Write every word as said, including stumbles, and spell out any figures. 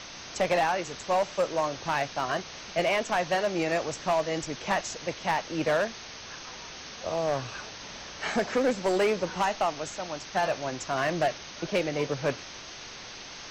Check it out. He's a twelve foot long python. An anti-venom unit was called in to catch the cat eater. Oh. Crews believe the python was someone's pet at one time, but became a neighborhood